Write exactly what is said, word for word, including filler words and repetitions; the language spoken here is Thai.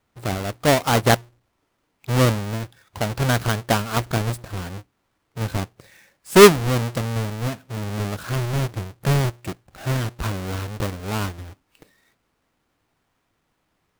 สหรัฐก็อายัดเงินของธนาคารกลางอัฟกานิสถานนะครับซึ่งเงินจำนวนนี้มีมูลค่ามากถึง เก้าจุดห้า พันล้านดอลลาร์นะครับ